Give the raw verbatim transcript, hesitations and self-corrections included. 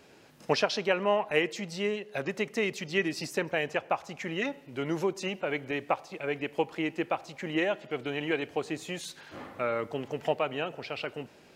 On cherche également à, étudier, à détecter et étudier des systèmes planétaires particuliers, de nouveaux types, avec des, avec des propriétés particulières qui peuvent donner lieu à des processus euh, qu'on ne comprend pas bien, qu'on cherche à comprendre.